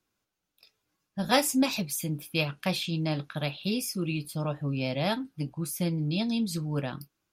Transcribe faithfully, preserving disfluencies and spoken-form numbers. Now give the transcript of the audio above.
Ɣas ma ḥebsent tɛeqqacin-a leqriḥ-is ur yettruḥu ara deg wussan-nni imezwura.